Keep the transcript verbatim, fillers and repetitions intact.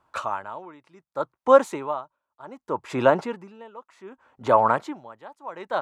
खाणावळींतली तत्पर सेवा आनी तपशीलांचेर दिल्लें लक्ष जेवणाची मजाच वाडयता.